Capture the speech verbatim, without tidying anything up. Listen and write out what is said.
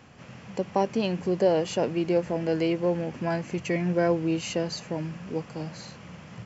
the party included A short video from the Labour Movement featuring well wishes from workers